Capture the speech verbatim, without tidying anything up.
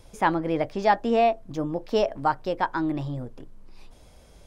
सामग्री रखी जाती है जो मुख्य वाक्य का अंग नहीं होती।